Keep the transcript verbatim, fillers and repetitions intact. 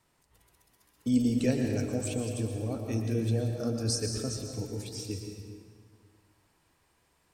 Il y gagne la confiance du roi et devient un de ses principaux officiers.